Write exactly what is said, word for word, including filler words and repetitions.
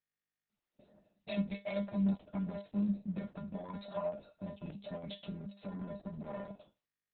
And the alchemists understood different voice cards that we chose to serve the world.